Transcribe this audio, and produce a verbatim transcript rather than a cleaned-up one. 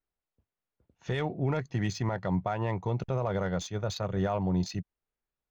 Feu una activíssima campanya en contra de l'agregació de Sarrià al municipi.